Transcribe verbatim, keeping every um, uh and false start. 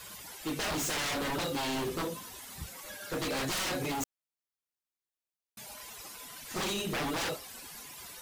kita bisa download di YouTube, ketik aja Green free download